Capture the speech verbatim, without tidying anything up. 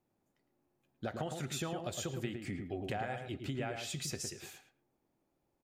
La construction a survécu aux guerres et pillages successifs.